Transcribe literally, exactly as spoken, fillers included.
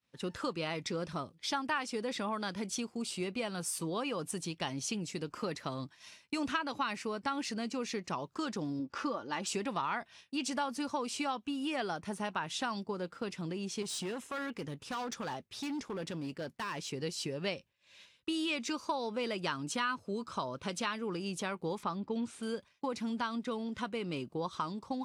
就特别爱折腾。上大学的时候呢，他几乎学遍了所有自己感兴趣的课程。用他的话说，当时呢就是找各种课来学着玩，一直到最后需要毕业了，他才把上过的课程的一些学分给他挑出来，拼出了这么一个大学的学位。毕业之后，为了养家糊口，他加入了一家国防公司。过程当中，他被美国航空